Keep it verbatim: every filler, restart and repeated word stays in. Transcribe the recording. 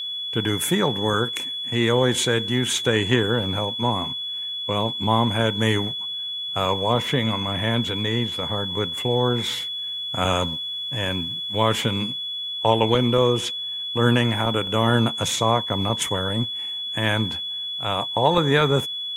to do field work, he always said, you stay here and help Mom. Well, Mom had me uh, washing on my hands and knees the hardwood floors uh, and washing all the windows, learning how to darn a sock, I'm not swearing, and uh, all of the other